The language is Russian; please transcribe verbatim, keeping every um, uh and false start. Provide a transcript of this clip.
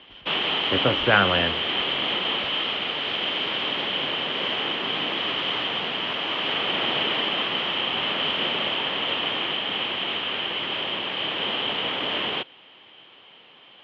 Это самое.